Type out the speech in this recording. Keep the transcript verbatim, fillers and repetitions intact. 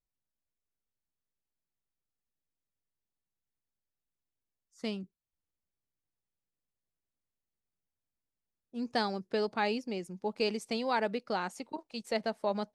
Sim. Então, pelo país mesmo, porque eles têm o árabe clássico, que de certa forma